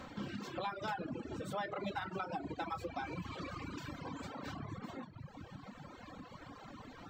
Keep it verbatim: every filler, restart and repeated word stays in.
pelanggan sesuai permintaan pelanggan kita masukkan.